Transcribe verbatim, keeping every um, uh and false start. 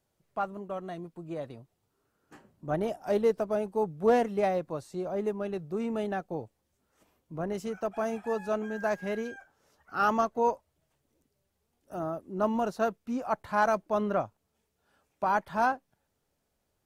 उत्पादन गर्न हामी पुगेका थियौँ भने अहिले तपाईको बोयर ल्याएपछि अहिले मैले दुई महिनाको भनेपछि तपाईको जन्मिँदाखेरि आमाको नम्बर छ पी अठारह पन्ध्र पाठा